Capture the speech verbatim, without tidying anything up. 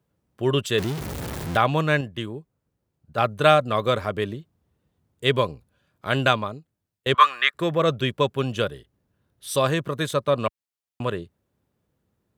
Puducherry, Daman and Diu, Dadra Nagar Haveli ଏବଂ ଆଣ୍ଡାମାନ ଏବଂ ନିକୋବର ଦ୍ୱୀପପୁଞ୍ଜରେ ଶହେ ପ୍ରତିଶତ ରେ